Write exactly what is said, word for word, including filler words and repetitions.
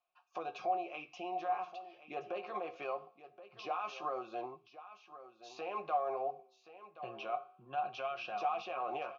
for the twenty eighteen draft, you had Baker Mayfield, Josh Rosen, Sam Darnold, and jo- not Josh Allen. Josh Allen, yeah.